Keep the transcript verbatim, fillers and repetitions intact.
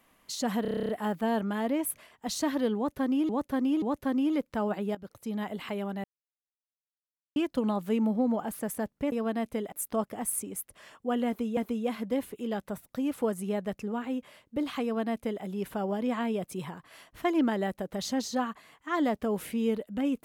شهر آذار مارس الشهر الوطني الوطني الوطني للتوعية باقتناء الحيوانات تنظمه مؤسسة حيوانات الستوك أسيست، والذي يهدف إلى تثقيف وزيادة الوعي بالحيوانات الأليفة ورعايتها. فلما لا تتشجع على توفير بيت